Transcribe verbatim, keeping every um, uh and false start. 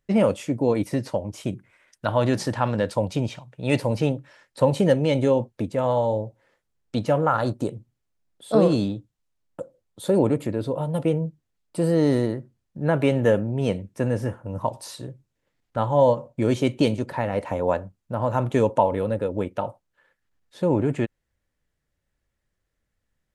之前有去过一次重庆，然后就吃他们的重庆小面，因为重庆重庆的面就比较比较辣一点，所嗯，以呃所以我就觉得说啊，那边就是那边的面真的是很好吃，然后有一些店就开来台湾，然后他们就有保留那个味道，所以我就觉得